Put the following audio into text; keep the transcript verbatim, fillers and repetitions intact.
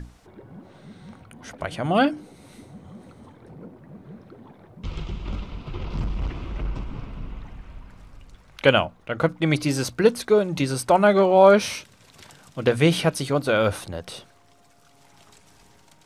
Speicher mal. Genau. Dann kommt nämlich dieses Blitzge, dieses Donnergeräusch. Und der Weg hat sich uns eröffnet.